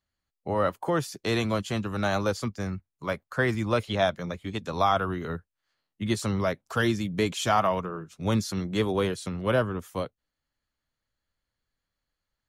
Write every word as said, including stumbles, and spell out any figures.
Or, of course, it ain't going to change overnight unless something, like, crazy lucky happen, like you hit the lottery or you get some, like, crazy big shout-out or win some giveaway or some whatever the fuck.